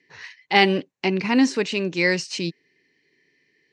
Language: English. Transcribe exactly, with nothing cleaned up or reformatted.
And and kind of switching gears to